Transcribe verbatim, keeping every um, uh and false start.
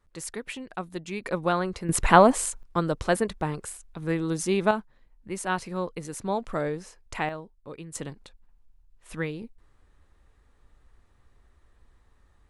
Description of the Duke of Wellington's palace on the pleasant banks of the Lusiva. This article is a small prose, tale, or incident. three.